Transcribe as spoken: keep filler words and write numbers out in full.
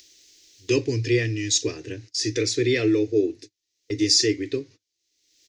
Dopo un triennio in squadra si trasferì allo Odd ed in seguito